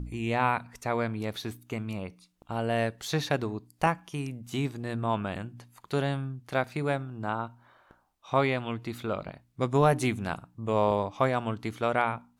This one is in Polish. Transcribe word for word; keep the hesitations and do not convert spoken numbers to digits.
Ja chciałem je wszystkie mieć, ale przyszedł taki dziwny moment, w którym trafiłem na Hoję multiflorę. Bo była dziwna, bo Hoja multiflora